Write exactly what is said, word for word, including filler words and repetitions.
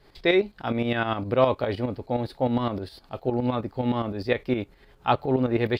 Tem a minha broca junto com os comandos, a coluna de comandos e aqui a coluna de revestimento.